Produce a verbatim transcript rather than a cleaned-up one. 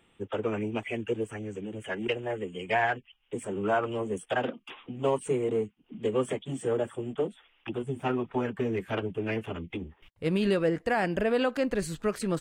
de estar con la misma gente los años de lunes a viernes, de llegar, de saludarnos, de estar doce, de doce a quince horas juntos. Entonces es algo fuerte dejar de tener esa rutina. Emilio Beltrán reveló que entre sus próximos